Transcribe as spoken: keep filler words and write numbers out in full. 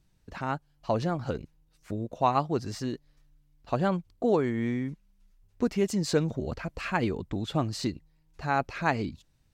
它好像很浮夸，或者是好像过于不贴近生活，它太有独创性，它太